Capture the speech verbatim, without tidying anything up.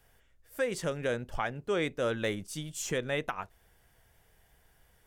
费城人团队的累积全垒打